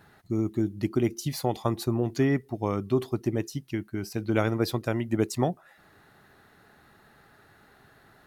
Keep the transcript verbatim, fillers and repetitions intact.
que, que des collectifs sont en train de se monter pour euh, d'autres thématiques que, que celle de la rénovation thermique des bâtiments.